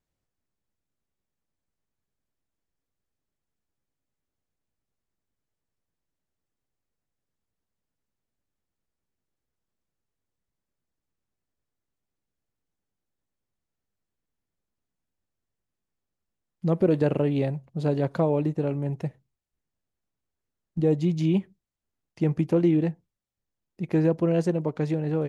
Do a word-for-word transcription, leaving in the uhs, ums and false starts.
No, pero ya re bien. O sea, ya acabó literalmente. Ya G G, tiempito libre. ¿Y qué se va a poner a hacer en vacaciones hoy?